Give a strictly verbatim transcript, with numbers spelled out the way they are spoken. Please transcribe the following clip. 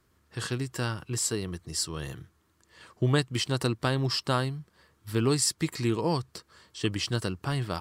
החליטה לסיים את נישואיהם. הוא מת בשנת אלפיים ושתיים, ולא הספיק לראות שבשנת אלפיים ואחת